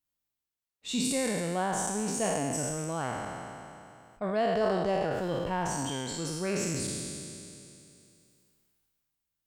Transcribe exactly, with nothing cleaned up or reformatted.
She stared at the last three seconds of her life. A red double-decker full of passengers was racing.